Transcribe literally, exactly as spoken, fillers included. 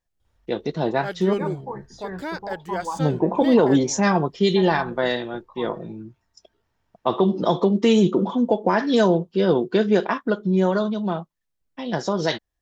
kiểu cái thời gian trước ấy, Adriano, qualquer mình adiação cũng không hiểu vì sao mà khi đi làm về mà kiểu ở công ở công ty thì cũng không có quá nhiều kiểu cái việc áp lực nhiều đâu, nhưng mà hay là do rảnh